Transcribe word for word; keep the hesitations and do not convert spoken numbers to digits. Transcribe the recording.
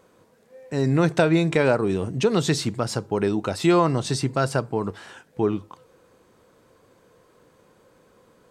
eh, no está bien que haga ruido. Yo no sé si pasa por educación, no sé si pasa por... por